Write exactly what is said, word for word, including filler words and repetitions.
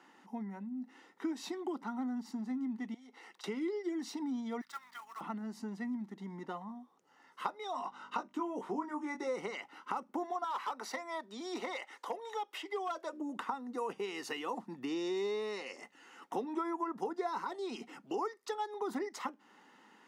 보면 그 신고 당하는 선생님들이 제일 열심히 열정적으로 하는 선생님들입니다. 하며 학교 훈육에 대해 학부모나 학생의 이해, 동의가 필요하다고 강조해서요. 네, 공교육을 보자 하니 멀쩡한 것을 찾